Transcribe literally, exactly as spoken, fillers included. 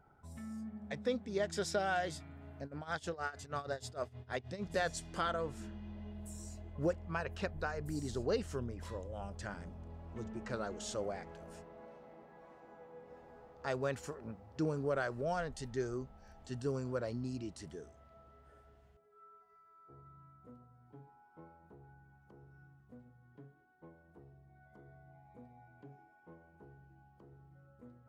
I think the exercise and the martial arts and all that stuff, I think that's part of what might have kept diabetes away from me for a long time, was because I was so active. I went from doing what I wanted to do to doing what I needed to do.